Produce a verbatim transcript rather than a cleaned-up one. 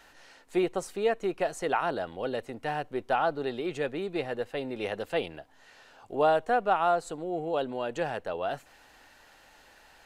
في تصفيات كأس العالم والتي انتهت بالتعادل الإيجابي بهدفين لهدفين. وتابع سموه المواجهة وأثناء